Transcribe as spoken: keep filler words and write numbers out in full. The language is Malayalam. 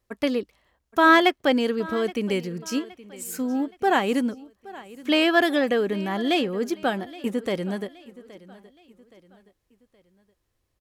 ഹോട്ടലിൽ പാലക് പനീർ വിഭവത്തിൻറെ രുചി സൂപ്പർ ആയിരുന്നു. ഫ്ലേവറുകളുടെ ഒരു നല്ല യോജിപ്പാണ് ഇത് തരുന്നത്.